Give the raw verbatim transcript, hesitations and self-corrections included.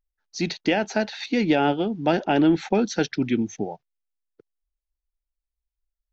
sieht derzeit vier Jahre bei einem Vollzeitstudium vor.